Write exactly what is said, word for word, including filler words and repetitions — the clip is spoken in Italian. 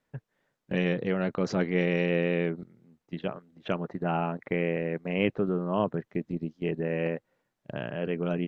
È, è una cosa che diciamo, diciamo, ti dà anche metodo, no? Perché ti richiede eh, regolarità